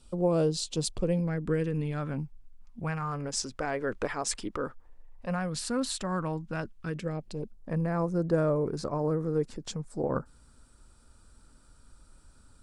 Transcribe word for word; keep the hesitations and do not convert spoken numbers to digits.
I was just putting my bread in the oven, went on Missus Baggert, the housekeeper, and I was so startled that I dropped it, and now the dough is all over the kitchen floor.